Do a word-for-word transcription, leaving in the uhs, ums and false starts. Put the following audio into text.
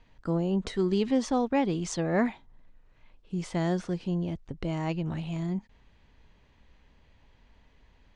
"Going to leave us already, sir?" he says, looking at the bag in my hand.